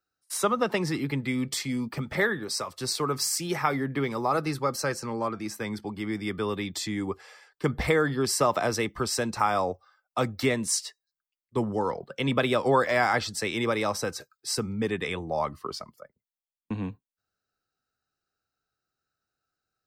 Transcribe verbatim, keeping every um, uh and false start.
some of the things that you can do to compare yourself, just sort of see how you're doing. A lot of these websites and a lot of these things will give you the ability to compare yourself as a percentile against the world. Anybody else, or I should say anybody else that's submitted a log for something. Mm-hmm.